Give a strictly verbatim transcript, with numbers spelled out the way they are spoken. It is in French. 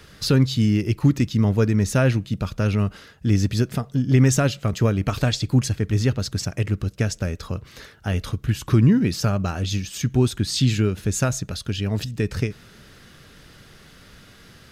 personnes qui écoutent et qui m'envoient des messages ou qui partagent les épisodes, enfin les messages, enfin tu vois, les partages c'est cool, ça fait plaisir parce que ça aide le podcast à être à être plus connu et ça, bah je suppose que si je fais ça, c'est parce que j'ai envie d'être